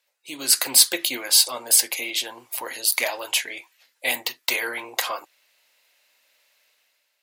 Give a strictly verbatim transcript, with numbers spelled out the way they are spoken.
He was conspicuous on this occasion for his gallantry and daring conduct.